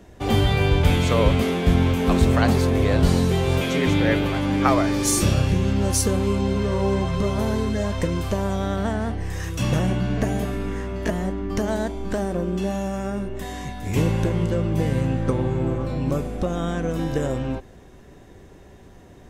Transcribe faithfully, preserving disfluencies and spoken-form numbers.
So, ako si Francis Miguel. Cheers to everyone. Hawaii. Sabi nga sa global na kanta, tat-tat-tat-tat-tara na, itong damento magparamdam.